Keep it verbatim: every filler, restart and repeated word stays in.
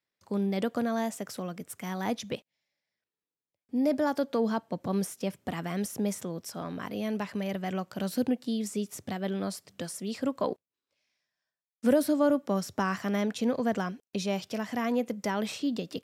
nedokonalé sexuologické léčby. Nebyla to touha po pomstě v pravém smyslu, co Marianne Bachmeier vedlo k rozhodnutí vzít spravedlnost do svých rukou. V rozhovoru po spáchaném činu uvedla, že chtěla chránit další děti,